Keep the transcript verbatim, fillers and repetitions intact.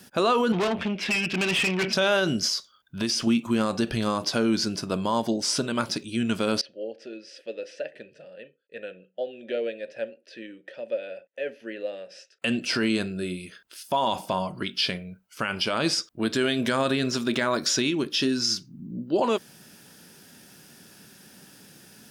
Hello and welcome to Diminishing Returns! This week we are dipping our toes into the Marvel Cinematic Universe waters for the second time, in an ongoing attempt to cover every last entry in the far, far-reaching franchise. We're doing Guardians of the Galaxy, which is one of